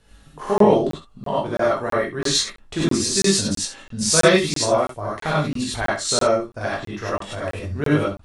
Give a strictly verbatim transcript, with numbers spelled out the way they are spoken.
crawled, not without great risk, to his assistance and saved his life by cutting his pack so that he dropped back in the river.